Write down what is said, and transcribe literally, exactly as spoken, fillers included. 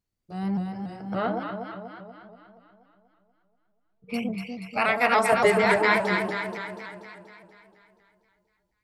Caraca, nossa, T D A H aqui.